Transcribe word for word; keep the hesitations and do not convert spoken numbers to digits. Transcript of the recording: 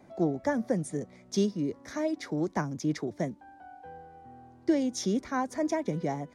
骨干分子给予开除党籍处分。对其他参加人员